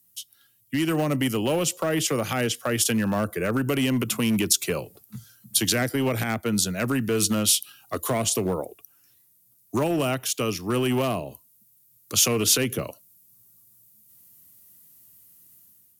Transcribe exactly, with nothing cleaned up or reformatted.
You either want to be the lowest price or the highest priced in your market. Everybody in between gets killed. It's exactly what happens in every business across the world. Rolex does really well, but so does Seiko.